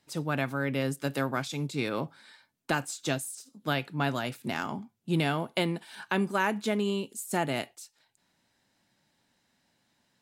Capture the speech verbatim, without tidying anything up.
to whatever it is that they're rushing to. That's just like my life now, you know? And I'm glad Jenny said it.